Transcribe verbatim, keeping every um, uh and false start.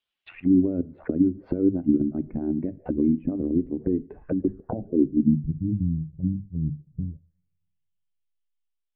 Few words for you so that you and I can get to know each other a little bit, and if possible,